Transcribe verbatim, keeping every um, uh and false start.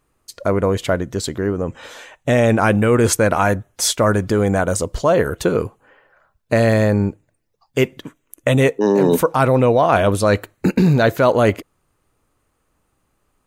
I would always try to disagree with them. And I noticed that I started doing that as a player too. And it, and it, mm. for, I don't know why. I was like, I felt like